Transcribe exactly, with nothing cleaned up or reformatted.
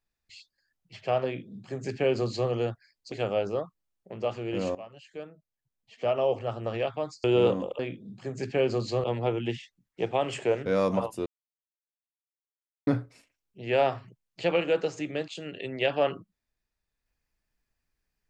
Ich, ich plane prinzipiell so, so eine Reise und dafür will ich Ja, Spanisch können. Ich plane auch nach, nach Japan zu, ja, äh, prinzipiell so, so ähm, halt will ich Japanisch können. ja, macht Sinn. Ja, ich habe halt gehört, dass die Menschen in Japan